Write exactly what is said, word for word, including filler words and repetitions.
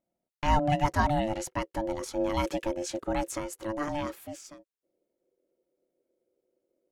È obbligatorio il rispetto della segnaletica di sicurezza stradale affissa.